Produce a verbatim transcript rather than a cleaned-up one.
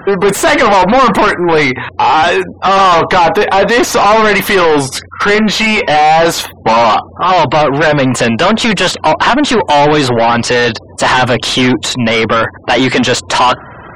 But second of all, more importantly, I, oh god, th- uh, this already feels cringy as fuck. Oh, but Remington, don't you just, haven't you always wanted to have a cute neighbor that you can just talk